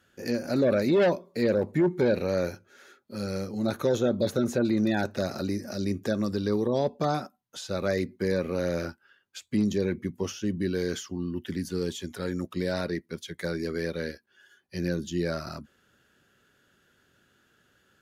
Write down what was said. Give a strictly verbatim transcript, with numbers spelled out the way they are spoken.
Eh, allora, io ero più per eh, una cosa abbastanza allineata alli- all'interno dell'Europa, sarei per eh, spingere il più possibile sull'utilizzo delle centrali nucleari per cercare di avere energia